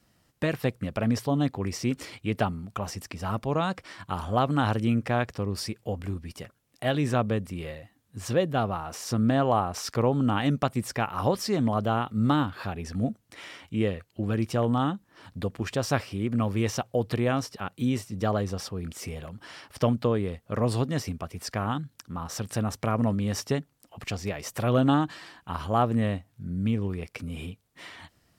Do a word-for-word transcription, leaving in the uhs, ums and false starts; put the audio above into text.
Perfektne premyslené kulisy, je tam klasický záporák a hlavná hrdinka, ktorú si obľúbite. Elizabeth je zvedavá, smelá, skromná, empatická a hoci je mladá, má charizmu, je uveriteľná, dopúšťa sa chýb, no vie sa otriasť a ísť ďalej za svojím cieľom. V tomto je rozhodne sympatická, má srdce na správnom mieste, občas je aj strelená a hlavne miluje knihy.